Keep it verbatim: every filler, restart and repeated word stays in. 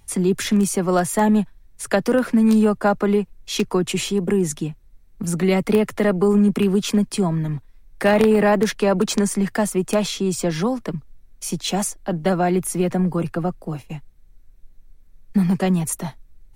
слипшимися волосами, с которых на нее капали щекочущие брызги. Взгляд ректора был непривычно темным. Карие радужки, обычно слегка светящиеся желтым, сейчас отдавали цветом горького кофе. «Ну, наконец-то!»